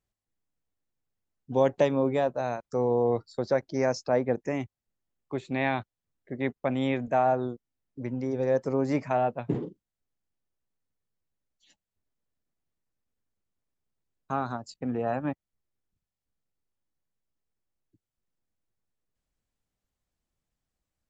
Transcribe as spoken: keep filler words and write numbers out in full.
बहुत टाइम हो गया था तो सोचा कि आज ट्राई करते हैं कुछ नया, क्योंकि पनीर दाल भिंडी वगैरह तो रोज ही खा रहा था। हाँ हाँ, चिकन ले आया मैं।